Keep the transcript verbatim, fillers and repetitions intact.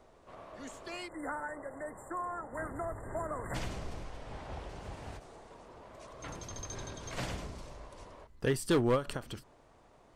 You stay behind and make sure we're not followed. They still work after